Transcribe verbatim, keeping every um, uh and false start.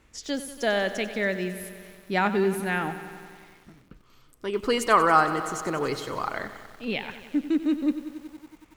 Let's just uh, take care of these yahoos now. Like, please don't run. It's just going to waste your water. Yeah.